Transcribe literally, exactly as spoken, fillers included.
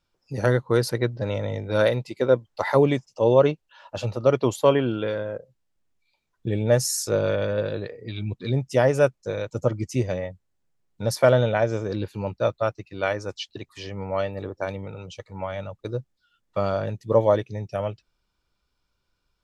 دي حاجة كويسة جدًا، يعني ده أنتِ كده بتحاولي تطوّري عشان تقدري توصلي ل للناس المت اللي أنتِ عايزة ت تتارجتيها يعني، الناس فعلًا اللي عايزة اللي في المنطقة بتاعتِك، اللي عايزة تشترك في gym معيّن، اللي بتعاني من مشاكل معيّنة وكده، فأنتِ برافو عليكِ إن أنتِ عملتِ